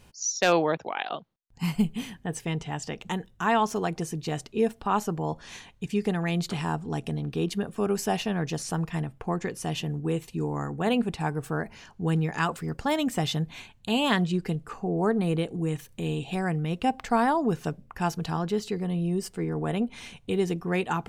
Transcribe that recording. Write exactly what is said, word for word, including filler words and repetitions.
so worthwhile. That's fantastic. And I also like to suggest, if possible, if you can arrange to have like an engagement photo session or just some kind of portrait session with your wedding photographer when you're out for your planning session, and you can coordinate it with a hair and makeup trial with the cosmetologist you're going to use for your wedding, it is a great opportunity